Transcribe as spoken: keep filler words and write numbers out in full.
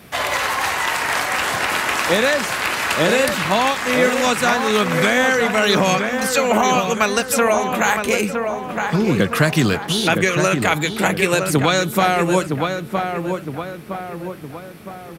It is. It is hot here in Los Angeles. Very, very hot. It's so hot that my lips are all cracky. Oh, you got cracky lips. I've got, look, I've got cracky lips. The wildfire. What? The wildfire. What? The wildfire. What? The wildfire.